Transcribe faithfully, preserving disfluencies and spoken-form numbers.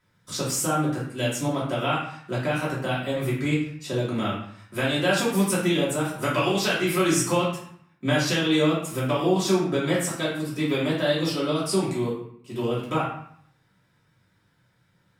עכשיו שם לעצמו מטרה לקחת את ה-אם וי פי של הגמר. ואני יודע שהוא קבוצתי רצח, וברור שעדיף לו לזכות מאשר להיות, וברור שהוא באמת שחקן קבוצתי, באמת האגו שלו לא עצום, כי הוא כדורגל בא.